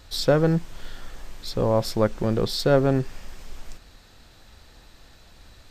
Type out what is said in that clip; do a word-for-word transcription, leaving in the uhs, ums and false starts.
seven. So I'll select Windows seven.